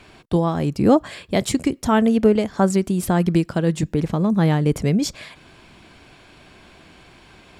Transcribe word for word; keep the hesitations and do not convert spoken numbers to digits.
dua ediyor. Yani çünkü Tanrı'yı böyle Hazreti İsa gibi kara cübbeli falan hayal etmemiş.